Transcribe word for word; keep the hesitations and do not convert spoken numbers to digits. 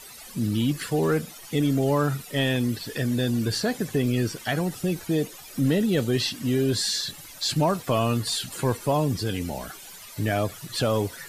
need for it anymore. And and then the second thing is, I don't think that many of us use smartphones for phones anymore. You know, so